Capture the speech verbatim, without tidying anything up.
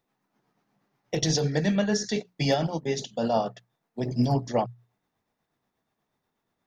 It is a minimalistic piano-based ballad with no drum.